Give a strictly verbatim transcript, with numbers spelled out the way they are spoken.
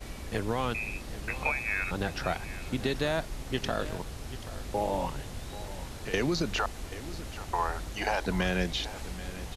and run on that track. You did that, your tires were fine. It was a drive. It was a drive. You had to manage.